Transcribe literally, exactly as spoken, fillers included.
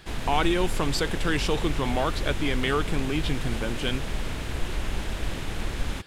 Audio from Secretary Shulkin's remarks at the American Legion Convention.